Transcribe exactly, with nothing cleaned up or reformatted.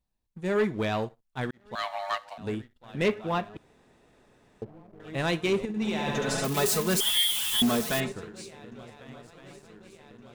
Very well, I replied. Make what? And I gave him the address of my solicitor and my bankers.